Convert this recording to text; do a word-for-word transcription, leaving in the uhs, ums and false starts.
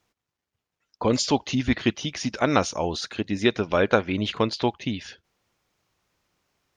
Konstruktive Kritik sieht anders aus, kritisierte Walter wenig konstruktiv.